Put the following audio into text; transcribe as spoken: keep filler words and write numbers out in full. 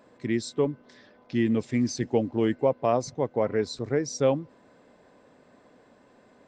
Cristo, que no fim se conclui com a Páscoa, com a ressurreição.